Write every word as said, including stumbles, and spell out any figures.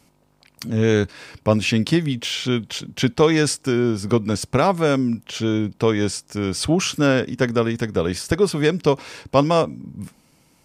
pan Sienkiewicz, czy, czy to jest zgodne z prawem, czy to jest słuszne i tak dalej, i tak dalej. Z tego co wiem, to pan ma